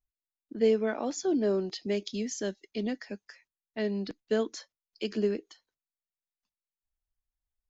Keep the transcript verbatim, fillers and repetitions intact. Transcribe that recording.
They were also known to make use of Inukuk and built Iglooit.